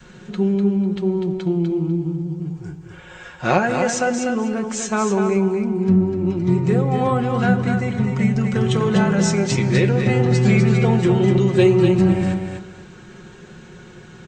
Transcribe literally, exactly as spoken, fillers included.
Tum, tum, tum. Ai, essa milonga que salonga me deu um olho rápido e comprido pra eu te olhar assim, te ver, eu ver nos trilhos de onde o mundo vem.